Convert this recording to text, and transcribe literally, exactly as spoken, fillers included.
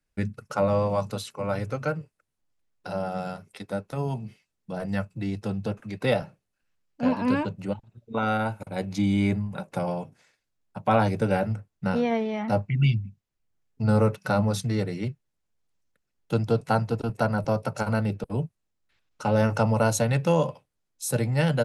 Wid- Kalau waktu sekolah itu kan eh, kita tuh banyak dituntut gitu ya, kayak Mm-mm. dituntut jualan lah, rajin atau apalah gitu kan. Nah, Iya, iya. tapi nih, menurut kamu sendiri, tuntutan-tuntutan atau tekanan itu, kalau yang kamu rasain itu seringnya